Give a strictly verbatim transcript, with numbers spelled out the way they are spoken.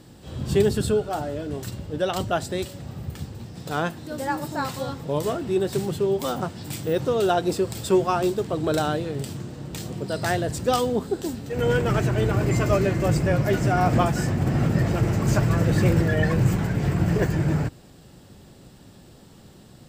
Sino susuka? Ayan o. May dala kang plastic? Ha? Dala ko sa ako. O ba? Di na sumusuka. Ito, laging sukain to pag malayo eh. Punta tayo, let's go! Sino nga nakasakay na kami sa roller coaster, ay sa bus. Sa carousel na yan.